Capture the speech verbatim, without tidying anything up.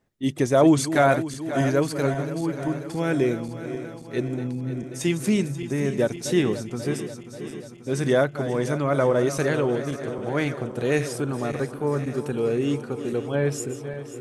y que sea buscar, y que sea buscar algo muy puntual en, en un sinfín de, de archivos. Entonces, entonces sería como esa nueva labor, ahí estaría lo bonito, como "Ve, encontré esto en lo más recóndito, te lo dedico, te lo muestro".